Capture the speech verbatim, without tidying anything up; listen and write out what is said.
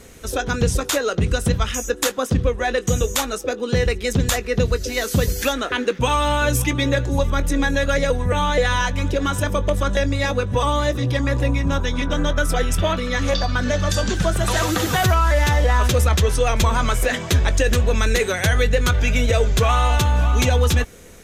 That's why I'm the swag killer, because if I have the papers, people rather gonna wanna speculate against me like it what you sweat gunner. I'm the boss, keeping the cool with my team and they go, yeah, we're raw, yeah. I can kill myself up for tell me I will boy. If you can't be thinking nothing, you don't know, that's why you sporting your head on my nigga. So before I say we keep it raw, yeah, yeah. Of course I pro, so I'm more myself. I tell you with my nigga, every day my picking yo raw. We always met